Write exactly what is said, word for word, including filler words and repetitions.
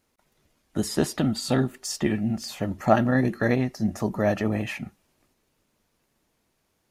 The system served students from primary grades until graduation.